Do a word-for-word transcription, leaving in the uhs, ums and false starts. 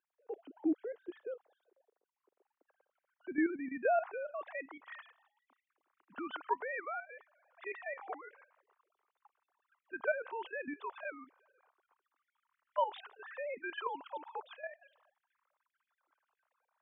Gedurende die dagen had hij niets. Toen ze voorbij waren, kreeg hij honger. De duivel zei nu tot hem: als ge de gegeven zoon van God zijt,